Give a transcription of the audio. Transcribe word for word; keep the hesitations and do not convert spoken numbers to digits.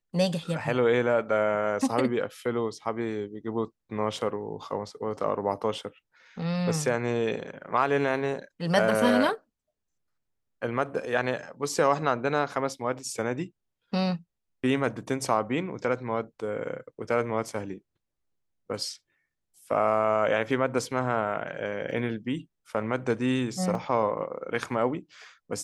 ناجح يا ابني. حلو ايه؟ لا ده صحابي بيقفلوا، صحابي بيجيبوا اتناشر و5 و14. بس امم. يعني ما علينا يعني. المادة آه سهلة؟ المادة يعني بصي، هو احنا عندنا خمس مواد السنة دي. امم. في مادتين صعبين وثلاث مواد آه وثلاث مواد سهلين بس. ف يعني في مادة اسمها ان ال بي، فالمادة دي امم. الصراحة رخمة قوي. بس